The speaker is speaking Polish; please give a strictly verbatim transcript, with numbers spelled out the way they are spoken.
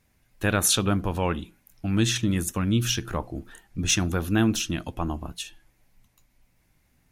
"Teraz szedłem powoli, umyślnie zwolniwszy kroku, by się wewnętrznie opanować."